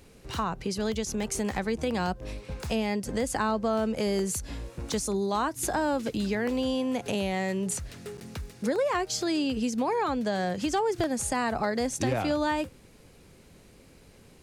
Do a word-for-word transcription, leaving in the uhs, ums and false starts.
pop. He's really just mixing everything up. And this album is just lots of yearning and really actually he's more on the, he's always been a sad artist, yeah. I feel like.